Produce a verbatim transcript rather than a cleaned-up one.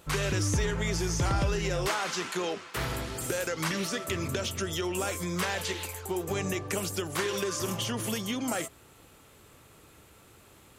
Better series is highly illogical. Better music, industrial light and magic. But when it comes to realism, truthfully, you might